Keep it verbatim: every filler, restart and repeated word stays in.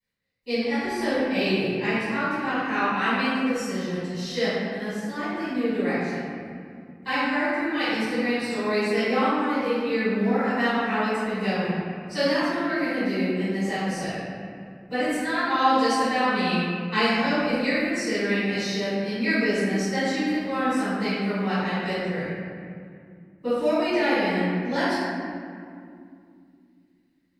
In episode eighty, I talked about how I made the decision to shift in a slightly new direction. I heard through my Instagram stories that y'all wanted to hear more about how it's been going, so that's what we're going to do in this episode. But it's not all just about me. I hope if you're considering a shift in your business that you can learn something from what I've been through. Before we dive in, let's